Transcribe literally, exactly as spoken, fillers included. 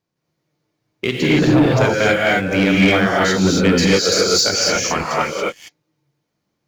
It didn't help that back then the Empire was in the midst of a second conflict.